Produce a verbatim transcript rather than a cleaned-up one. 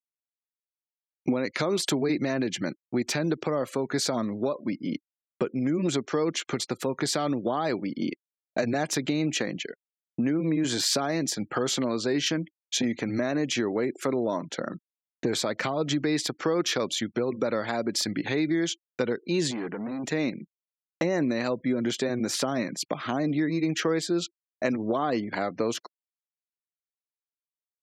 When it comes to weight management, we tend to put our focus on what we eat, but Noom's approach puts the focus on why we eat, and that's a game changer. Noom uses science and personalization so you can manage your weight for the long term. Their psychology-based approach helps you build better habits and behaviors that are easier to maintain. And they help you understand the science behind your eating choices and why you have those